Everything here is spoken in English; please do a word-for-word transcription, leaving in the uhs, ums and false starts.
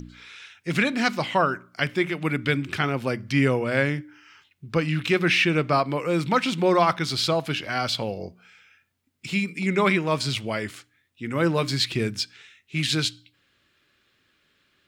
If it didn't have the heart, I think it would have been kind of like D O A. But you give a shit about Mo- as much as MODOK is a selfish asshole. He, you know, he loves his wife. You know, he loves his kids. He's just